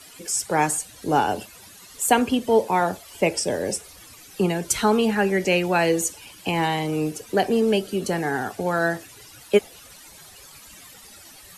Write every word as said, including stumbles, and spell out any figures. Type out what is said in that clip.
express love. Some people are fixers. You know, tell me how your day was and let me make you dinner, or